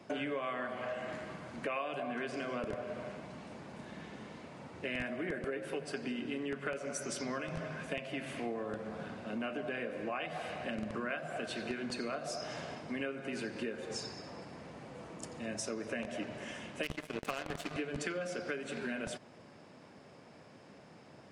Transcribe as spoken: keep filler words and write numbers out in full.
You are God and there is no other. And we are grateful to be in your presence this morning. Thank you for another day of life and breath that you've given to us. We know that these are gifts. And so we thank you. Thank you for the time that you've given to us. I pray that you grant us